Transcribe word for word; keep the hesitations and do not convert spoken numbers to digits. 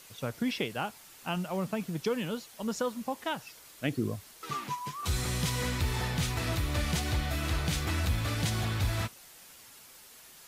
So I appreciate that. And I want to thank you for joining us on the Salesman Podcast. Thank you, Will.